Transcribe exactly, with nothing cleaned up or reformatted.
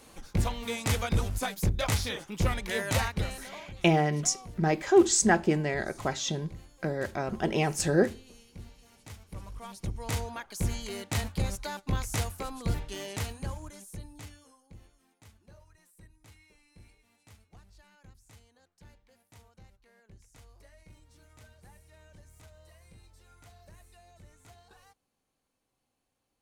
And my coach snuck in there a question or um, an answer.